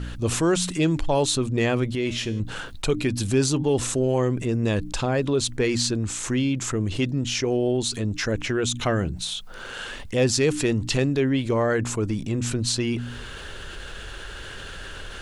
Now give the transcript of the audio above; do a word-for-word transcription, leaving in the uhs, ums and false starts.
The first impulse of navigation took its visible form in that tideless basin freed from hidden shoals and treacherous currents, as if in tender regard for the infancy